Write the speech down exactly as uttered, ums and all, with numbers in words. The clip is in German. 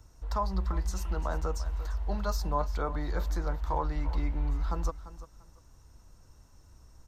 tausende Polizisten im Einsatz, um das Nordderby F C Sankt Pauli gegen Hansa